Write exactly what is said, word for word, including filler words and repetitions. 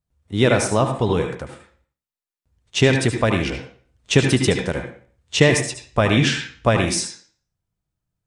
Ярослав Полуэктов. Черти в Париже. Чертитекторы. Часть Париж, Парис.